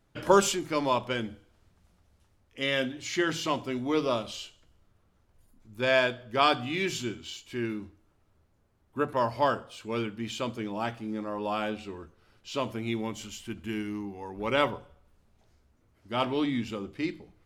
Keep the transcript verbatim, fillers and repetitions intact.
a person come up and and share something with us that God uses to grip our hearts, whether it be something lacking in our lives or something he wants us to do or whatever. God will use other people.